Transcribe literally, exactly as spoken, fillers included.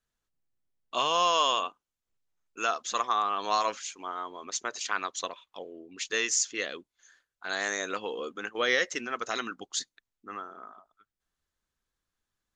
اه لا بصراحة انا ما اعرفش، ما, ما ما سمعتش عنها بصراحة، او مش دايس فيها قوي. انا يعني اللي هو من هواياتي ان انا بتعلم البوكسنج، ان انا